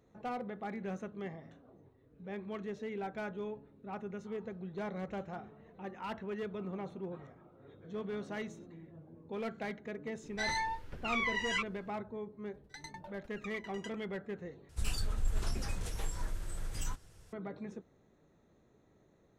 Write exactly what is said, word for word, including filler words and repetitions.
लगातार व्यापारी दहशत में है। बैंक मोड़ जैसे इलाका जो रात दस बजे तक गुलजार रहता था, आज आठ बजे बंद होना शुरू हो गया। जो व्यवसायी कॉलर टाइट करके सीना तान करके अपने व्यापार को में बैठते थे, काउंटर में बैठते थे, में बैठने से